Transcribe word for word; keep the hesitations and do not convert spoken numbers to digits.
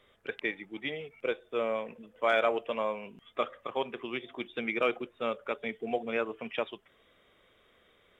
през тези години. През, това е работа на страхотните футболисти, с които съм играл и които са, така, са ми помогнали аз да съм част от